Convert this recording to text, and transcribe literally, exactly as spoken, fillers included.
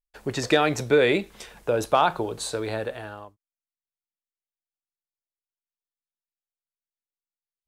which is going to be those bar chords. So we had our